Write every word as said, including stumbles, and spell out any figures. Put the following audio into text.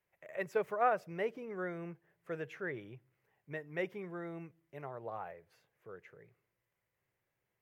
And so for us, making room for the tree meant making room in our lives for a tree.